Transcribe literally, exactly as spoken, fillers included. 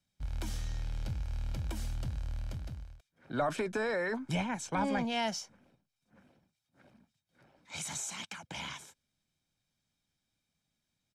Lovely day. Yes, lovely. Mm, yes. He's a psychopath.